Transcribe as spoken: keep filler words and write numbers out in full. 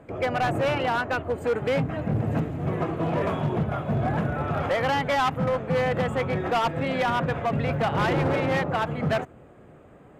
camera से यहाँ का खूबसूरती देख रहे हैं कि आप लोग, जैसे कि काफी यहाँ पे पब्लिक आई हुई है, काफी दर्शक